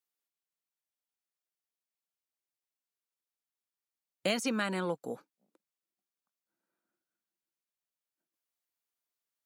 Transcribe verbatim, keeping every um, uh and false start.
Ensimmäinen luku.